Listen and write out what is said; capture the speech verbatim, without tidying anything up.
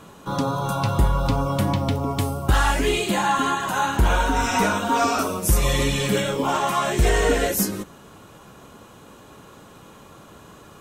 Maria, Maria, Maria,